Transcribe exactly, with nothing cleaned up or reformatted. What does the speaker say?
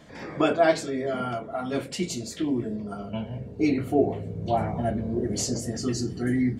But actually, uh, I left teaching school in uh, mm-hmm. eighty-four. Wow. And I've been ever since then. So it's thirty,